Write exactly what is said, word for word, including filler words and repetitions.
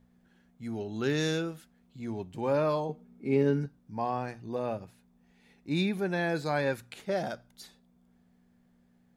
You will live, you will dwell in my love, even as I have kept